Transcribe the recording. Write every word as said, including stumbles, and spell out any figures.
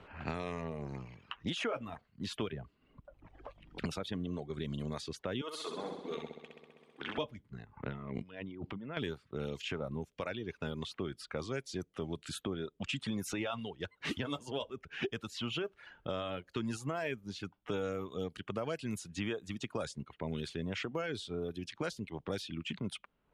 Еще одна история. Совсем немного времени у нас остается. Любопытная. Мы о ней упоминали вчера, но в параллелях, наверное, стоит сказать. Это вот история «Учительница и оно». Я, я назвал это, этот сюжет. Кто не знает, значит, преподавательница девятиклассников, по-моему, если я не ошибаюсь, девятиклассники попросили учительницу